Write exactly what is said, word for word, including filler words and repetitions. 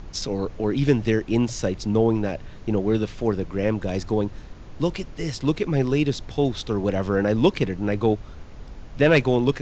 or or even their insights, knowing that, you know, we're the For the Gram guys, going, look at this, look at my latest post or whatever, and I look at it and I go, then I go and look